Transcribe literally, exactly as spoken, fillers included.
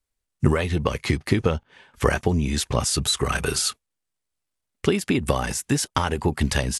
Narrated by Coop Cooper for Apple News Plus subscribers. Please be advised this article contains